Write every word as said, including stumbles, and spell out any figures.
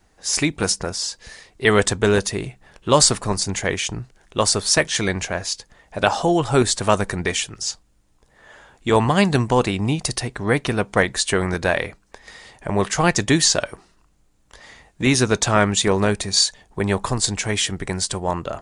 sleeplessness, irritability, loss of concentration, loss of sexual interest, and a whole host of other conditions. Your mind and body need to take regular breaks during the day, and will try to do so. These are the times you'll notice when your concentration begins to wander.